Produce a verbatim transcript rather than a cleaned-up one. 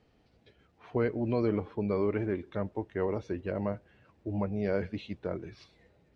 Fue uno de los fundadores del campo que ahora se llama Humanidades Digitales.